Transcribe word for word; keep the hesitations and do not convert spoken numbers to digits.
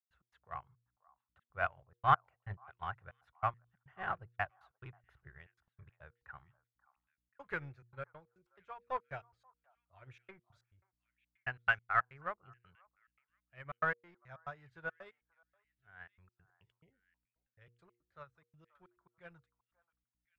Scrum. Talk about what we like and don't like about Scrum and how the gaps we've experienced can be overcome. Welcome to the No Nonsense Agile Podcast. I'm Shane Gibson. And I'm Murray Robinson. Hey Murray, how are you today? I'm good, thank you. Excellent. So I think this week we're going to talk